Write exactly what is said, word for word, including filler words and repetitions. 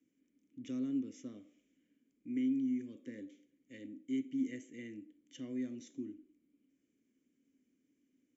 Jalan Besar, Meng Yew Hotel and A P S N Chaoyang School.